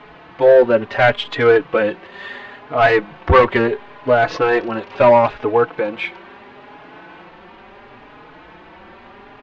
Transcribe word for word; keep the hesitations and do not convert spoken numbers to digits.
bowl that attached to it, but I broke it last night when it fell off the workbench.